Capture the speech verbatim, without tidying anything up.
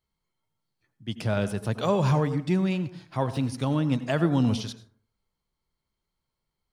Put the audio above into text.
Because it's like, oh, how are you doing? How are things going? And everyone was just